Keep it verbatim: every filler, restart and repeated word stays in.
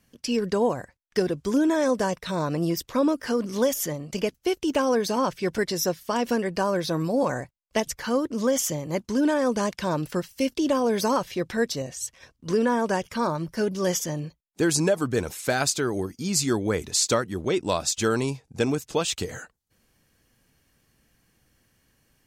to your door. Go to Blue Nile dot com and use promo code LISTEN to get fifty dollars off your purchase of five hundred dollars or more. That's code LISTEN at Blue Nile dot com for fifty dollars off your purchase. Blue Nile dot com, code LISTEN. There's never been a faster or easier way to start your weight loss journey than with PlushCare.